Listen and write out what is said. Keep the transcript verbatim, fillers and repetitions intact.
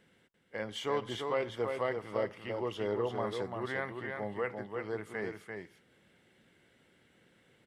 And so, and despite, so despite the fact, the fact that, that he was a Roman centurion, he converted to their faith. faith.